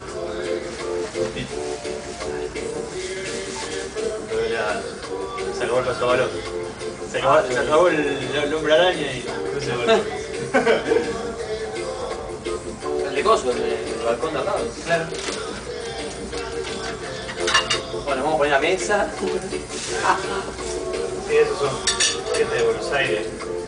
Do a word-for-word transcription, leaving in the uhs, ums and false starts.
Se acabó el paso balón. Se acabó, ah, se acabó el, el hombre araña y no se volvió. El de coso, el del balcón de al lado. Claro. Bueno, vamos a poner la mesa. Sí, esos son gente de Buenos Aires.